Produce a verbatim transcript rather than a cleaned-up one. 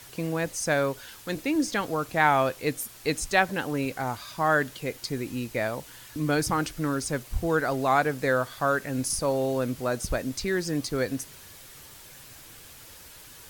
working with. So when things don't work out, it's it's definitely a hard kick to the ego. Most entrepreneurs have poured a lot of their heart and soul and blood, sweat, and tears into it. And